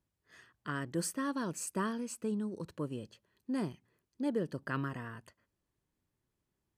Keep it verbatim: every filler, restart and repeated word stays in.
A dostával stále stejnou odpověď. Ne, nebyl to kamarád.